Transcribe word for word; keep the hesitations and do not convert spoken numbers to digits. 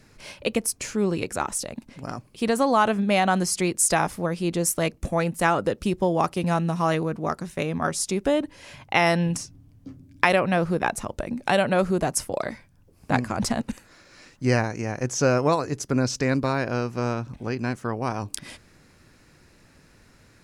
It gets truly exhausting. Wow. He does a lot of man on the street stuff where he just like points out that people walking on the Hollywood Walk of Fame are stupid. And I don't know who that's helping. I don't know who that's for, that mm. content. Yeah, yeah. It's uh, well, it's been a standby of uh, late night for a while.